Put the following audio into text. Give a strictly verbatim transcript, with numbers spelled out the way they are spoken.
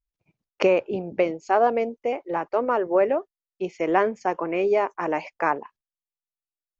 que impensadamente la toma al vuelo y se lanza con ella a la escala.